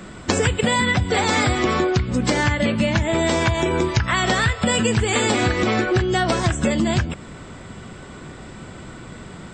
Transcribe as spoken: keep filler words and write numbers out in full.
سجدت